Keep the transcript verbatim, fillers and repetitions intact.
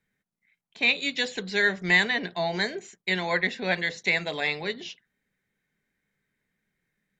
Can't you just observe men and omens in order to understand the language?